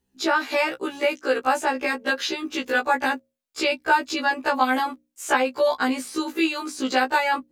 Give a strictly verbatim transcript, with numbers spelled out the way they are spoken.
च्या हेर उल्लेख करपासारक्या दक्षिण चित्रपटांत चेक्का चिवंता वाणम, सायको आनी सूफीयुम सुजातायम.